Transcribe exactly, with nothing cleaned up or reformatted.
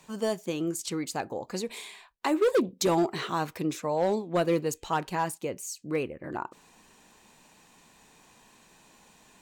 the things to reach that goal. Because I really don't have control whether this podcast gets rated or not.